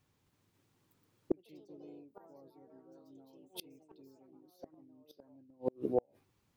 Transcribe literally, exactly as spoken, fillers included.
Which he believed was very well now achieved during the Second Seminole War.